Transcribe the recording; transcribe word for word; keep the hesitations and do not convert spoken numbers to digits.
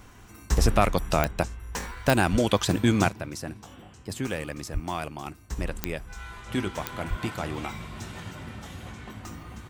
Ja se tarkoittaa, että tänään muutoksen ymmärtämisen ja syleilemisen maailmaan meidät vie Tylypahkan pikajuna.